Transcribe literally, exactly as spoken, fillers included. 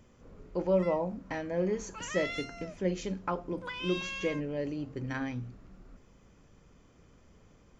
Overall, analysts said the inflation outlook looks generally benign.